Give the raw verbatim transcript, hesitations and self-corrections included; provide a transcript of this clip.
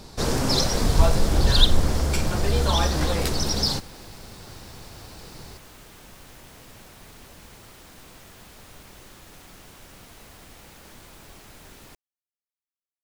พอจะกินนะมันไม่ได้น้อยเลย